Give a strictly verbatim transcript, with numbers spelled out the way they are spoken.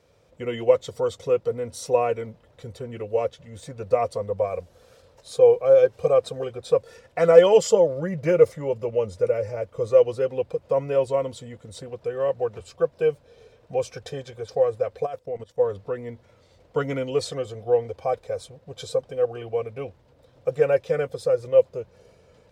you know, you watch the first clip and then slide and continue to watch it. You see the dots on the bottom. So I, I put out some really good stuff. And I also redid a few of the ones that I had because I was able to put thumbnails on them so you can see what they are, more descriptive, more strategic as far as that platform, as far as bringing bringing in listeners and growing the podcast, which is something I really want to do. Again, I can't emphasize enough the